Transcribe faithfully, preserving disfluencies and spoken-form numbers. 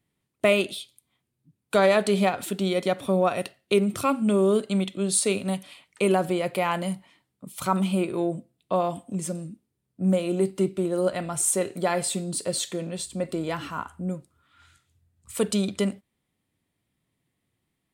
bag, gør jeg det her, fordi at jeg prøver at ændre noget i mit udseende, eller vil jeg gerne fremhæve og ligesom male det billede af mig selv, jeg synes er skønnest med det, jeg har nu. Fordi den